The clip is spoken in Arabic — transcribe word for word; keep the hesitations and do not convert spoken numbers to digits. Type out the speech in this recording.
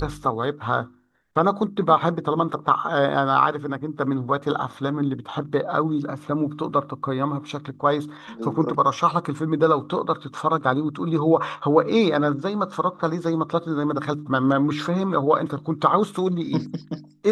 تستوعبها. فانا كنت بحب، طالما انت بتاع، آه، انا عارف انك انت من هواة الافلام اللي بتحب قوي الافلام وبتقدر تقيمها بشكل كويس، فكنت بالظبط. برشح لك الفيلم ده لو تقدر تتفرج عليه وتقول لي هو هو ايه. انا زي ما اتفرجت عليه، زي ما طلعت، زي ما دخلت، ما ما مش فاهم هو انت كنت عاوز تقول لي ايه.